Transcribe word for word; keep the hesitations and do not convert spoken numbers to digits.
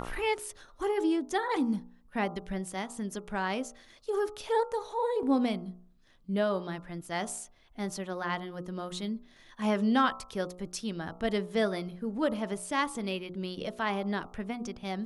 "Prince, what have you done?" cried the princess in surprise. "You have killed the holy woman." "No, my princess," answered Aladdin with emotion. "I have not killed Fatima, but a villain who would have assassinated me if I had not prevented him.